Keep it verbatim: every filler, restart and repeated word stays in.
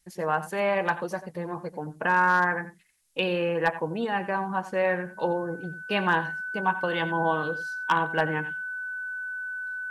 se va a hacer, las cosas que tenemos que comprar, eh, la comida que vamos a hacer o y qué más, qué más podríamos ah, planear.